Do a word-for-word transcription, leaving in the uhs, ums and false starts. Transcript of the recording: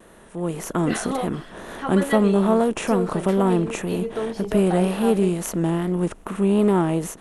voice answered him, and from the hollow trunk of a lime tree appeared a hideous man with green eyes